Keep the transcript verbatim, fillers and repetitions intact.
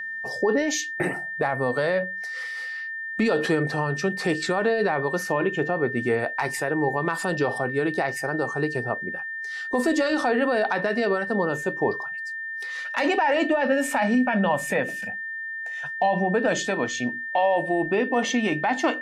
خودش در واقع بیاد تو امتحان، چون تکرار در واقع سوال کتاب دیگه اکثر موقع، مخصوصا جا خالی‌ها رو که اکثرا داخل کتاب میدن. گفته جای خالی رو با عددی عبارت مناسب پر کنید. اگه برای دو عدد صحیح و ناصفر آ و ب داشته باشیم، آ و ب باشه یک. بچه‌ها